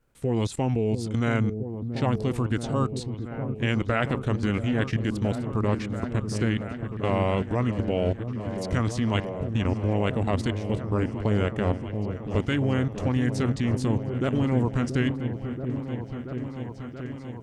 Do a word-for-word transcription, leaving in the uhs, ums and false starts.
for those fumbles, and then Sean Clifford gets hurt, and the backup comes in, and he actually gets most of the production for Penn State uh, running the ball. It kind of seemed like, you know, more like Ohio State wasn't ready to play that guy. But they win twenty-eight seventeen, so that win over Penn State